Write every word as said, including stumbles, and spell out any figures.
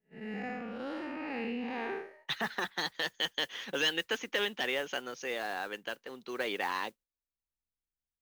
O sea, neta sí te aventarías a, no sé, a aventarte un tour a Irak